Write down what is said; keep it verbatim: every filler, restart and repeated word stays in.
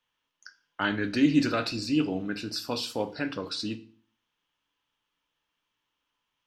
Eine Dehydratisierung mittels Phosphorpentoxid